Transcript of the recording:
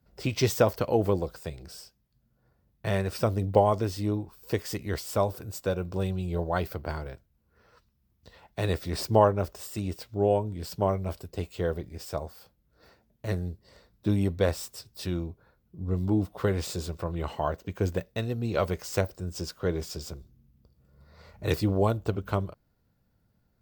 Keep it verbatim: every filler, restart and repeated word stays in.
Teach yourself to overlook things. And if something bothers you, fix it yourself instead of blaming your wife about it. And if you're smart enough to see it's wrong, you're smart enough to take care of it yourself. And do your best to remove criticism from your heart, because the enemy of acceptance is criticism. And if you want to become